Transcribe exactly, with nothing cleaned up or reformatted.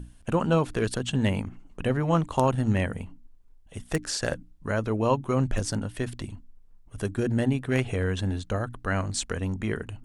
I don't know if there is such a name, but everyone called him Mary, a thick-set, rather well-grown peasant of fifty, with a good many gray hairs in his dark brown spreading beard.